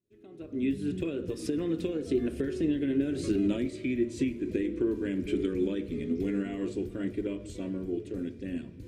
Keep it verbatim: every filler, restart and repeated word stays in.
Comes up and uses the toilet. They'll sit on the toilet seat, and the first thing they're going to notice is a nice heated seat that they program to their liking. In the winter hours, they'll crank it up. Summer, we'll turn it down.